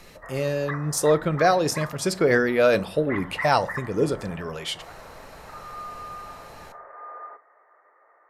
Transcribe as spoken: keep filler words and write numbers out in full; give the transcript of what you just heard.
in Silicon Valley, San Francisco area, and holy cow, think of those affinity relations.